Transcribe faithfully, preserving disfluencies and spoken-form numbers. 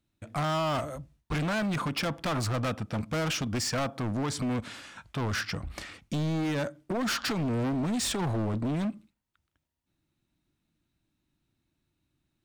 А принаймні хоча б так згадати там першу, десяту, восьму тощо. І ось чому ми сьогодні